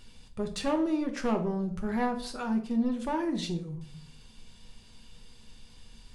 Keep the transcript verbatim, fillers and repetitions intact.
But tell me your trouble, and perhaps I can advise you."